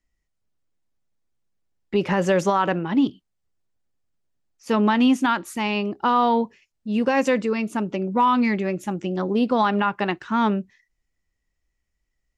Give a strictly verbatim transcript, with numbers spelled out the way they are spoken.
because there's a lot of money. So money's not saying, oh, you guys are doing something wrong. You're doing something illegal. I'm not going to come.